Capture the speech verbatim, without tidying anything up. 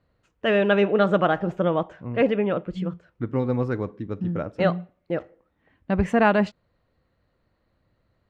Tak nevím, u nás za barákem stanovat. Hmm. Každý by měl odpočívat. Vypnout ten mozek od té hmm. práce. Jo, jo. Já bych se ráda